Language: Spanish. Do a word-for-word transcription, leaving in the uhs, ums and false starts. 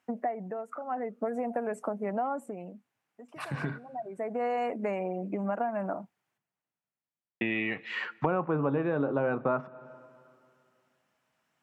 treinta y dos coma seis por ciento lo escogió. No, sí. Es que también una nariz ahí de, de, de un marrano, ¿no? Y bueno, pues Valeria, la, la verdad,